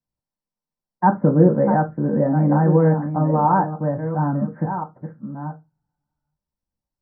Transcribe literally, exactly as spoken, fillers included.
Absolutely, absolutely. I mean, I work a lot with um,